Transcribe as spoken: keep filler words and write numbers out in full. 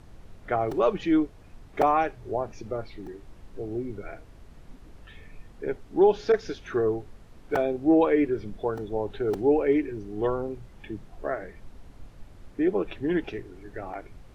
God loves you. God wants the best for you. Believe that. If rule six is true, then rule eight is important as well too. Rule eight is learn to pray. Be able to communicate with your God.